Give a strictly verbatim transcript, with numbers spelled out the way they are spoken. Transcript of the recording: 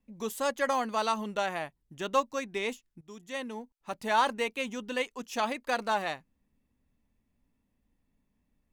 ਗੁੱਸਾ ਚੜ੍ਹਾਉਣ ਵਾਲਾ ਹੁੰਦਾ ਹੈ ਜਦੋਂ ਕੋਈ ਦੇਸ਼ ਦੂਜੇ ਨੂੰ ਹਥਿਆਰ ਦੇ ਕੇ ਯੁੱਧ ਲਈ ਉਤਸ਼ਾਹਿਤ ਕਰਦਾ ਹੈ।